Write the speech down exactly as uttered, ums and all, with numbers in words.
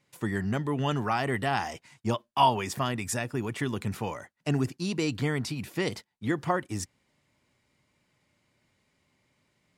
For your number one ride or die, you'll always find exactly what you're looking for. And with eBay Guaranteed Fit, your part is